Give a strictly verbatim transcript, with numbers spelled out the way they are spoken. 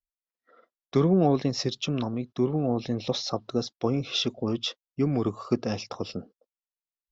Дөрвөн уулын сэржим номыг дөрвөн уулын лус савдагаас буян хишиг гуйж юм өргөхөд айлтгуулна.